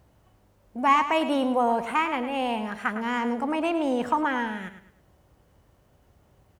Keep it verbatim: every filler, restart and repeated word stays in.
แวะไปดีมเวิร์แค่นั้นเองอะค่ะงานมันก็ไม่ได้มีเข้ามา